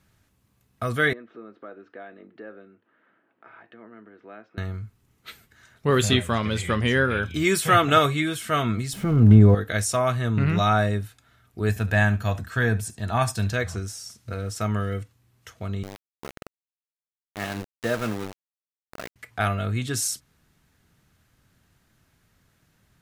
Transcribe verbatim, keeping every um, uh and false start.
I was very influenced by this guy named Devin. I don't remember his last name. Where was he from? Is from here? Or? He was from no. He was from. He's from New York. I saw him mm-hmm. live with a band called the Cribs in Austin, Texas, uh, summer of twenty. And Devin was like, I don't know. He just